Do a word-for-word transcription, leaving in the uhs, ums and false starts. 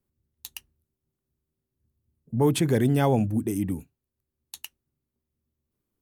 Bauchi garin yawon buɗe ido.